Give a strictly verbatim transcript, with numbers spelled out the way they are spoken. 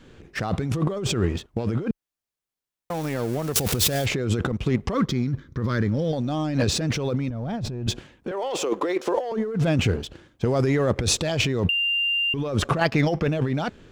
Shopping for groceries. Well, the good not only are wonderful pistachios a complete protein, providing all nine essential amino acids, they're also great for all your adventures. So whether you're a pistachio who loves cracking open every nut,